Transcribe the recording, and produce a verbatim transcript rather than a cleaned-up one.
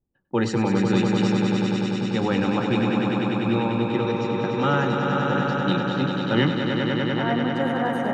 Por ese momento dije: "Qué bueno, más bien no no quiero que te sientas mal, ¿está bien?". Ay, muchas gracias.